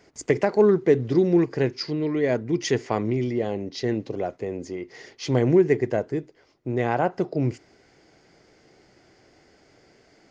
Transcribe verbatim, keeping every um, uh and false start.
Spectacolul pe drumul Crăciunului aduce familia în centrul atenției și mai mult decât atât, ne arată cum